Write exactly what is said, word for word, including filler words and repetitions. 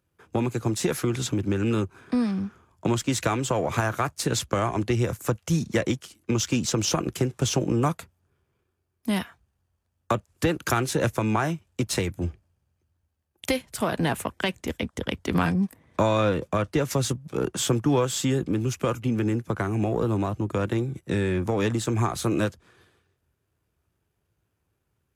hvor man kan komme til at føle sig som et mellemled. Mm. Og måske skamme sig over, har jeg ret til at spørge om det her, fordi jeg ikke måske som sådan kendte personen nok? Ja. Og den grænse er for mig et tabu. Det tror jeg, den er for rigtig, rigtig, rigtig mange. Og, og derfor, så, som du også siger, men nu spørger du din veninde et par gange om året, eller hvor meget du nu gør det, ikke? Øh, hvor jeg ligesom har sådan, at